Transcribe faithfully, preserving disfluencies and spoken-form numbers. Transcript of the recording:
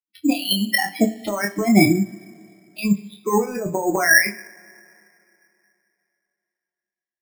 names of historic women. Inscrutable words.